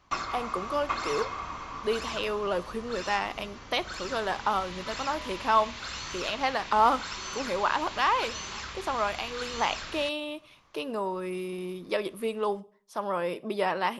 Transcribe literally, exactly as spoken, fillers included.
An cũng có kiểu đi theo lời khuyên của người ta, An test thử coi là ờ người ta có nói thiệt không, thì An thấy là ờ cũng hiệu quả thật đấy. Cái xong rồi An liên lạc cái cái người giao dịch viên luôn, xong rồi bây giờ là